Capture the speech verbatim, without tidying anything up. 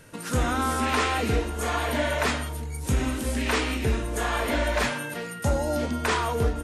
Crying, crying.